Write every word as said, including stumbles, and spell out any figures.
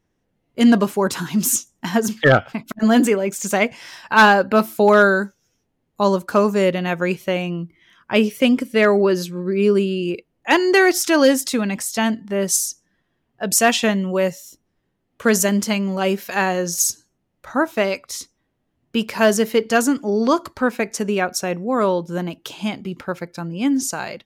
in the before times, as yeah. my friend Lindsay likes to say, uh, before all of COVID and everything, I think there was really, and there still is to an extent, this obsession with presenting life as perfect, because if it doesn't look perfect to the outside world, then it can't be perfect on the inside.